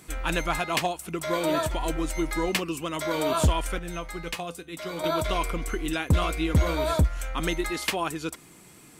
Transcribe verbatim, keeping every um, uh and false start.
I never had a heart for the roads, but I was with role models when I rode. So I fell in love with the cars that they drove. They were dark and pretty like Nadia Rose. I made it this far, here's a